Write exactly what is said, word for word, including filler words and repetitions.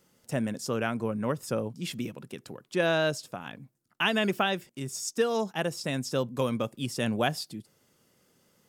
ten minute slowdown going north, so you should be able to get to work just fine. I ninety-five is still at a standstill going both east and west due